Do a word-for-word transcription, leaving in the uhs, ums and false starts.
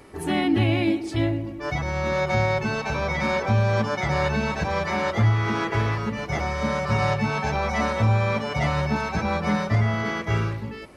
Înțelege.